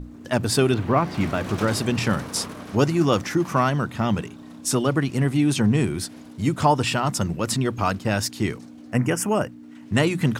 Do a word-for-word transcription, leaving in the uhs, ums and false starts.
Episode is brought to you by Progressive Insurance. Whether you love true crime or comedy, celebrity interviews or news, you call the shots on what's in your podcast queue. And guess what? Now you can